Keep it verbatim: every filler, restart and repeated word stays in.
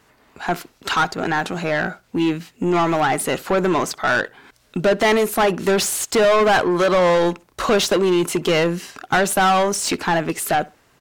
have talked about natural hair. We've normalized it for the most part. But then it's like there's still that little push that we need to give ourselves to kind of accept